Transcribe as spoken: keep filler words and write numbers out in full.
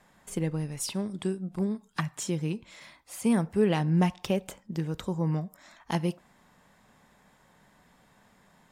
C'est l'abréviation de bon à tirer. C'est un peu la maquette de votre roman avec